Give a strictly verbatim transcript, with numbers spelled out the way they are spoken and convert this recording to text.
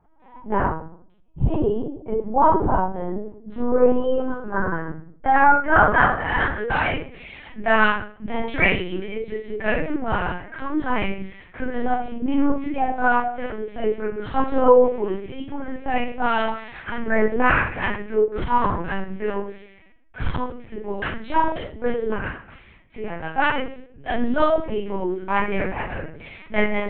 Now, he is one person's dream man. Now, does that like that their dream is just to go to work, come home, cook a lovely meal together, sit on the sofa and cuddle, fall asleep on the sofa, and relax and feel calm and feel comfortable and just relax together. That is a lot of people's idea of heaven. Then there's